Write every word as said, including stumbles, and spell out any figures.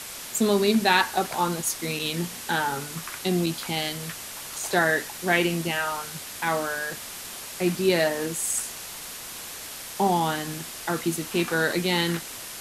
So we'll leave that up on the screen, um, and we can start writing down our ideas on our piece of paper. Again,